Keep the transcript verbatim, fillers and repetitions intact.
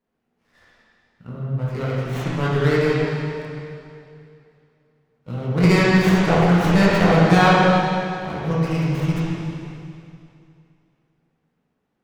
Um, I feel like it's super underrated. Uh, Wiggins, Dalton Smith, I like that.